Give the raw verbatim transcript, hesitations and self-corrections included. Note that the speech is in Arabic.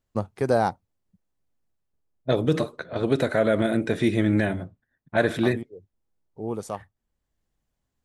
كده يعني. أغبطك أغبطك على ما أنت فيه من نعمة. عارف ليه؟ حبيبي، قول يا صاحبي.